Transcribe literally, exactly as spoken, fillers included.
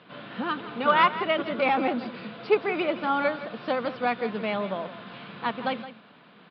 No accidents or damage. Two previous owners, service records available. Uh, if you'd like to